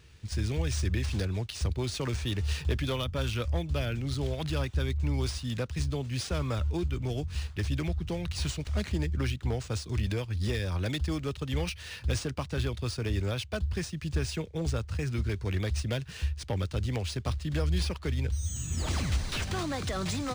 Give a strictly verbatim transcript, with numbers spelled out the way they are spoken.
saison et C B finalement qui s'impose sur le fil. Et puis dans la page handball, nous aurons en direct avec nous aussi la présidente du S A M, Aude Moreau, les filles de Montcouton qui se sont inclinées logiquement face au leader hier. La météo de votre dimanche, ciel partagé entre soleil et nuages, pas de précipitation, onze à treize degrés pour les maximales. Sport Matin dimanche, c'est parti, bienvenue sur Colline. Sport Matin dimanche.